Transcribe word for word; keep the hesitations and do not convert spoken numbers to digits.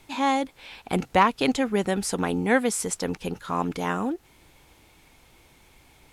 head and back into rhythm so my nervous system can calm down.